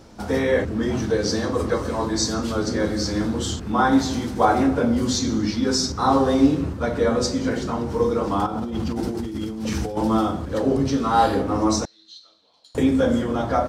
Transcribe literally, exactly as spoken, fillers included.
Até o mês de dezembro, até o final desse ano, nós realizemos mais de quarenta mil cirurgias, além daquelas que já estavam programadas e que ocorreriam de forma ordinária na nossa rede estadual. trinta mil na capital.